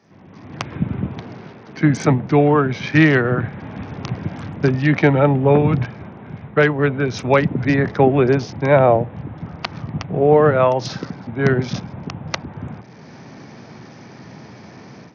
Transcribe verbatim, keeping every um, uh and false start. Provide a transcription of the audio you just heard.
to some doors here that you can unload right where this white vehicle is now, or else there's